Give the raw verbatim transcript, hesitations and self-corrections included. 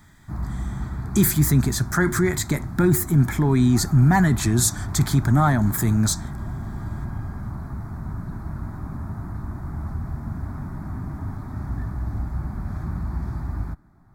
If you think it's appropriate, get both employees' managers to keep an eye on things.